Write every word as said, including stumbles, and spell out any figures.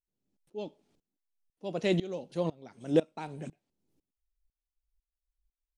พวกพวกประเทศยุโรปช่วงหลังๆมันเลือกตั้งกัน